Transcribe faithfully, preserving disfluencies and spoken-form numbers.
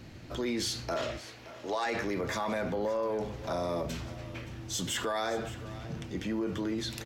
Please uh, like, leave a comment below, um, subscribe if you would, please.